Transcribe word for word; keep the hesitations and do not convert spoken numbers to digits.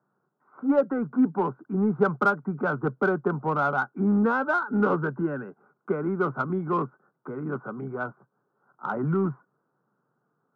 Siete equipos inician prácticas de pretemporada y nada nos detiene. Queridos amigos, queridas amigas, hay luz